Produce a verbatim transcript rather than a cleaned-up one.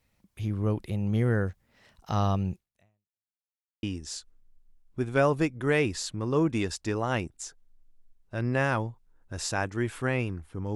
he wrote in Mirror. Um, with velvet grace, melodious delight, and now a sad refrain from